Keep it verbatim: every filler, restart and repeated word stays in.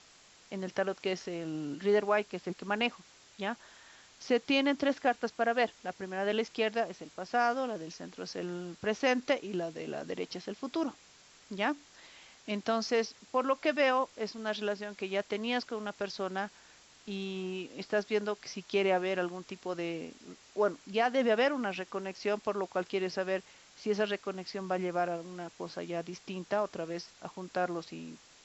en el tarot que es el Rider-Waite, que es el que manejo, ¿ya? Se tienen tres cartas para ver. La primera de la izquierda es el pasado, la del centro es el presente y la de la derecha es el futuro, ¿ya? Entonces, por lo que veo, es una relación que ya tenías con una persona y estás viendo que si quiere haber algún tipo de... Bueno, ya debe haber una reconexión, por lo cual quieres saber si esa reconexión va a llevar a una cosa ya distinta, otra vez a juntarlos y